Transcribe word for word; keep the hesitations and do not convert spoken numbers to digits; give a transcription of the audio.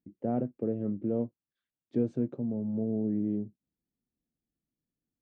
Quitar, por ejemplo, yo soy como muy,